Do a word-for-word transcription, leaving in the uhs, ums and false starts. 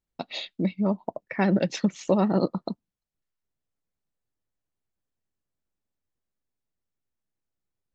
没有好看的就算了。